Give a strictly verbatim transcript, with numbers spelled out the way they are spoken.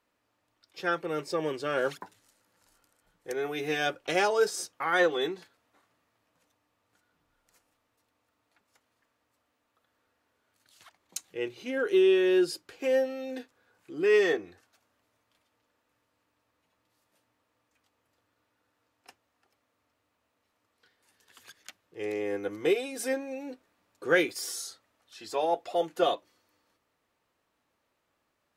chomping on someone's arm. And then we have Alice Island. And here is Pinned Lynn. And Amazing Grace. She's all pumped up.